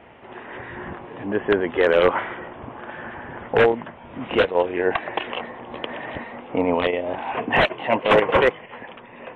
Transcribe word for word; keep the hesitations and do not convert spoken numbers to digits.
And this is a ghetto, old ghetto here. Anyway, uh, that temporary fix